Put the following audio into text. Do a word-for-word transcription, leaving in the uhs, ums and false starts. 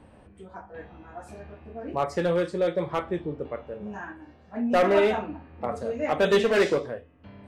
একটু হাতে নাড়াচাড়া করতে পারি। মা ছেলে হয়েছিল একদম হাতে তুলতে পারতেন না? না না, তার মানে আচ্ছা, আপনার দেশের বাড়ি কোথায়?